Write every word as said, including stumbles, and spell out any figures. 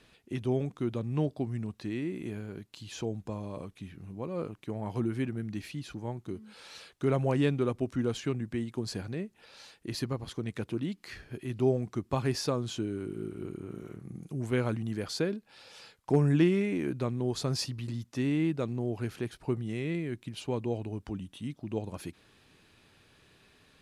Et donc, dans nos communautés, euh, qui sont pas, qui, voilà, qui ont à relever le même défi souvent que, mmh. que la moyenne de la population du pays concerné. Et c'est pas parce qu'on est catholique, et donc par essence euh, ouvert à l'universel, qu'on l'est dans nos sensibilités, dans nos réflexes premiers, qu'ils soient d'ordre politique ou d'ordre affectif.